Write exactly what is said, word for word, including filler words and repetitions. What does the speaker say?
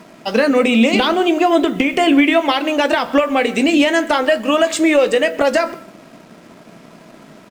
ಆದ್ರೆ ನೋಡಿ ಇಲ್ಲಿ ನಾನು ನಿಮ್ಗೆ ಒಂದು ಡೀಟೇಲ್ ವಿಡಿಯೋ ಮಾರ್ನಿಂಗ್ ಆದ್ರೆ ಅಪ್ಲೋಡ್ ಮಾಡಿದ್ದೀನಿ. ಏನಂತ ಅಂದ್ರೆ ಗೃಹಲಕ್ಷ್ಮಿ ಯೋಜನೆ ಪ್ರಜಾ